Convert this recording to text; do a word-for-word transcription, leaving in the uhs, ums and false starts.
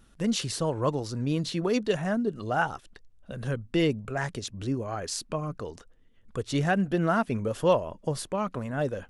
Then she saw Ruggles and me, and she waved her hand and laughed, and her big blackish blue eyes sparkled. But she hadn't been laughing before, or sparkling either.